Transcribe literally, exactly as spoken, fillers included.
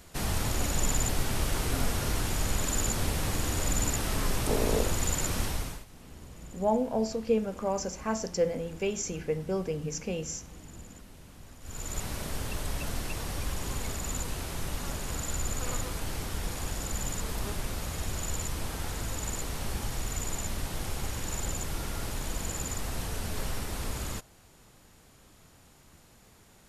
Wong also came across as hesitant and evasive when building his case.